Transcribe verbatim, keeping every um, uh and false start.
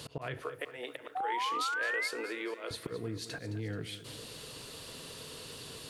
apply for any immigration status into the U S for at least ten years.